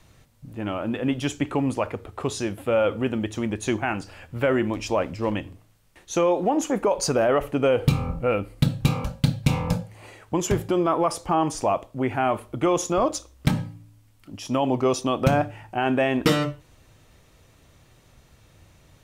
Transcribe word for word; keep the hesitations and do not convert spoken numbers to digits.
You know, and, and it just becomes like a percussive uh, rhythm between the two hands, very much like drumming. So once we've got to there, after the, uh, once we've done that last palm slap, we have a ghost note, just normal ghost note there, and then